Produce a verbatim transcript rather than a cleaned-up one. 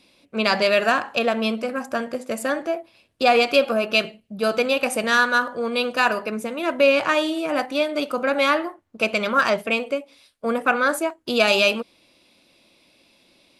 Mira, de verdad, el ambiente es bastante estresante y había tiempos de que yo tenía que hacer nada más un encargo que me decía, mira, ve ahí a la tienda y cómprame algo, que tenemos al frente una farmacia y ahí hay